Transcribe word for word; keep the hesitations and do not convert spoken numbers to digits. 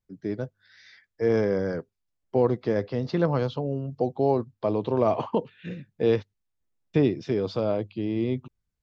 Argentina, eh, porque aquí en Chile más bien son un poco para el otro lado. Eh, sí, sí, o sea, aquí.